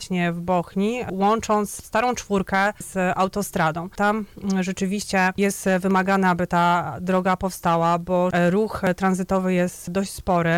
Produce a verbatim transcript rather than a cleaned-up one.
właśnie w Bochni, łącząc Starą Czwórkę z autostradą. Tam rzeczywiście jest wymagane, aby ta droga powstała, bo ruch tranzytowy jest dość spory.